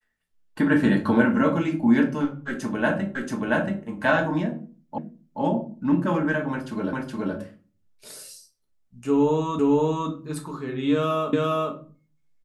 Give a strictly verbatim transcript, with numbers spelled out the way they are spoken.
¿Qué prefieres? ¿Comer brócoli cubierto de chocolate, de chocolate en cada comida? ¿O, o nunca volver a comer chocolate? Comer chocolate. Yo, yo escogería